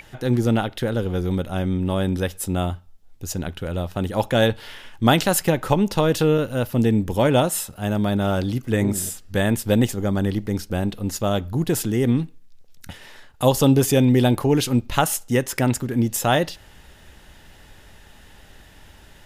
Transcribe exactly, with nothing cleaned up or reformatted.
Irgendwie so eine aktuellere Version mit einem neuen sechzehner, bisschen aktueller, fand ich auch geil. Mein Klassiker kommt heute äh, von den Broilers, einer meiner Lieblingsbands, wenn nicht sogar meine Lieblingsband, und zwar Gutes Leben. Auch so ein bisschen melancholisch und passt jetzt ganz gut in die Zeit.